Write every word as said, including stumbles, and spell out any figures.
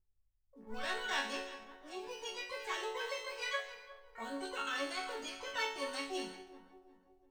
ঘোরার আগে ইন্ডিকেটরটা চালু করলেন না কেন? অন্তত আয়নায় তো দেখতে পারতেন নাকি?